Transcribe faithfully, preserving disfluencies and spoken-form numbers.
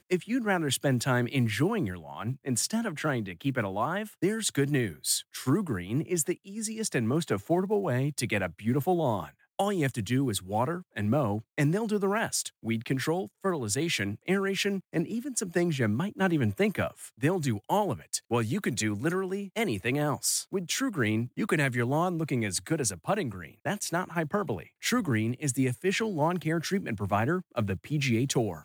If you'd rather spend time enjoying your lawn instead of trying to keep it alive, there's good news. TruGreen is the easiest and most affordable way to get a beautiful lawn. All you have to do is water and mow, and they'll do the rest. Weed control, fertilization, aeration, and even some things you might not even think of. They'll do all of it, while you can do literally anything else. With TruGreen, you can have your lawn looking as good as a putting green. That's not hyperbole. TruGreen is the official lawn care treatment provider of the P G A Tour.